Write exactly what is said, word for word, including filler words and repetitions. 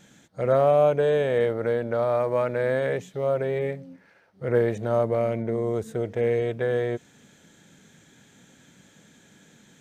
Radhe Vrindavaneshwari Vrishna Bandhu Sute Devi